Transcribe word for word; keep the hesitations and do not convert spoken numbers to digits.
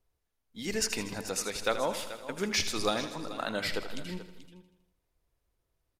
Jedes Kind hat das Recht darauf, erwünscht zu sein und an einer stabilen